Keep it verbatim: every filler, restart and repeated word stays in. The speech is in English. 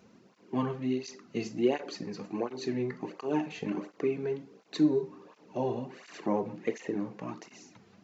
One of these is the absence of monitoring of collection of payment to or from external parties.